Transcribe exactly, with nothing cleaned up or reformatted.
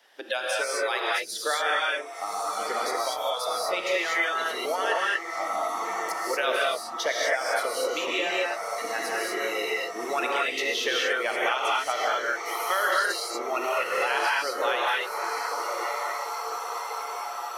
But done so, like and subscribe. Uh, you can also follow us on Patreon if you want. What else? Check us out on social media. And that's really it. We want to get into the show. We got lots to cover. First, we want to hit Last for Life.